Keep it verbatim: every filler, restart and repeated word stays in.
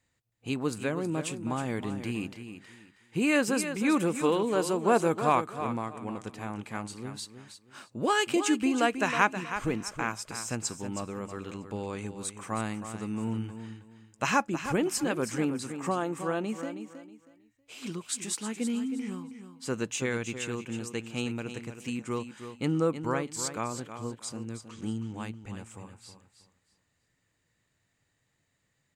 He was very much admired indeed. "He is as beautiful as a weathercock," remarked one of the town councilors. "Why can't you be like the Happy Prince?" asked a sensible mother of her little boy who was crying for the moon. "The Happy Prince never dreams of crying for anything." "He looks just like an angel," said the charity children as they came out of the cathedral in their bright scarlet cloaks and their clean white pinafores.